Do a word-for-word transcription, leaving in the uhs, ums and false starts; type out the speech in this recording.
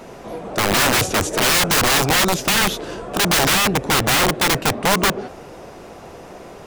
Também nesta estrada, mas nós estamos trabalhando, cuidando para que tudo